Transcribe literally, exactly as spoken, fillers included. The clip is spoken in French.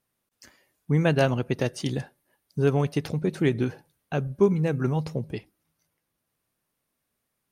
Oui, madame, répéta-t-il, nous avons été trompés tous les deux, abominablement trompés.